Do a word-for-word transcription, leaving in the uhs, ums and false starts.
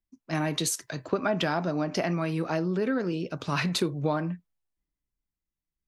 and I just, I quit my job. I went to N Y U. I literally applied to one